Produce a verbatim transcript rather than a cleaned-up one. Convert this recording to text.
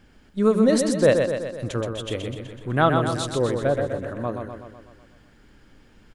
You have missed a bit, interrupts Jane, who now knows the story better than her mother.